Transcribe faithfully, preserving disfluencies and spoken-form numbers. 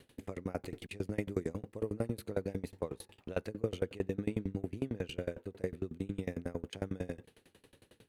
informatyki się znajdują w porównaniu z kolegami z Polski. Dlatego, że kiedy my im mówimy, że tutaj w Lublinie nauczamy